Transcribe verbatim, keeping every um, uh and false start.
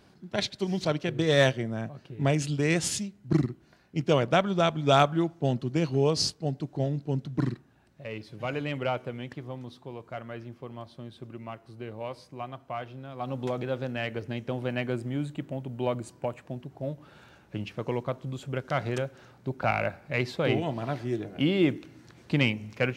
Acho que todo mundo sabe que é B R, né? Okay. Mas lê-se brr. Então, é w w w ponto derros ponto com ponto br. É isso. Vale lembrar também que vamos colocar mais informações sobre o Marcos Derros lá na página, lá no blog da Venegas, né? Então, venegas music ponto blogspot ponto com. A gente vai colocar tudo sobre a carreira do cara. É isso aí. Boa, maravilha. Né? E, que nem, quero